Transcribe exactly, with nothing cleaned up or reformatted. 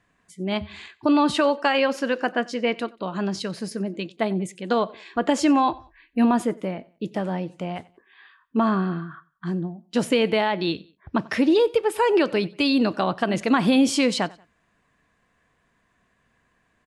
ですね。この紹介をする形でちょっと話を進めていきたいんですけど、私も読ませていただいて、まあ、あの、女性であり、まあ、クリエイティブ産業と言っていいのかわかんないですけど、まあ、編集者